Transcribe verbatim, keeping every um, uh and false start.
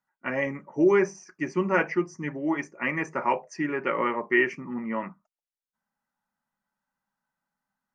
Ein hohes Gesundheitsschutzniveau ist eines der Hauptziele der Europäischen Union.